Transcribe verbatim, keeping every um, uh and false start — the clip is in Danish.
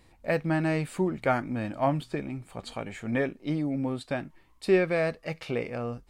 at man er i fuld gang med en omstilling fra traditionel E U-modstand til at være et erklæret